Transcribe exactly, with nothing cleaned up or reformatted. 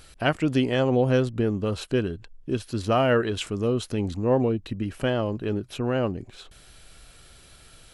After the animal has been thus fitted, its desire is for those things normally to be found in its surroundings.